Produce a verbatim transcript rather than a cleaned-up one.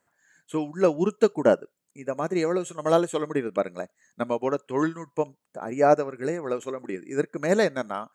So உள்ள உறுத்தக்கூடாது. இந்த மாதிரி எவ்வளவு நம்மளால சொல்ல முடியுது பாருங்களேன். நம்மளோட தொழில்நுட்பம் அறியாதவர்களே எவ்வளவு சொல்ல முடியுது. இதற்கு மேல என்னன்னா